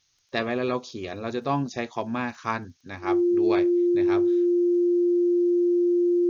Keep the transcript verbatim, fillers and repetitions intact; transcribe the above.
แต่เวลาเราเขียนเราจะต้องใช้คอมมาขั้นนะครับด้วยนะครับ